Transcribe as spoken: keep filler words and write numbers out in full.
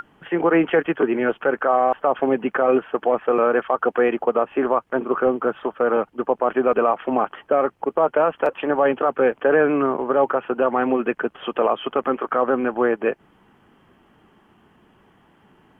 Singure incertitudini. Eu sper ca staful medical să poată să-l refacă pe Erico da Silva, pentru că încă suferă după partida de la fumat. Dar cu toate astea, cine va intra pe teren, vreau ca să dea mai mult decât o sută la sută, pentru că avem nevoie de